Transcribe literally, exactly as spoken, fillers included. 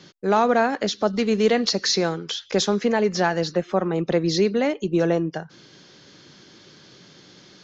L'obra es pot dividir en seccions, que són finalitzades de forma imprevisible i violenta.